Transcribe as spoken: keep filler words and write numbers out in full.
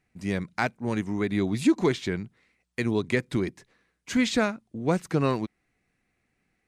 D M at Rendezvous Radio with your question, and we'll get to it. Trisha, what's going on with